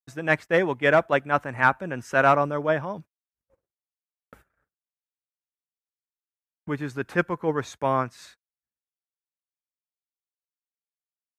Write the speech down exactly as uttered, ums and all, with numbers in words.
the next day will get up like nothing happened and set out on their way home. Which is the typical response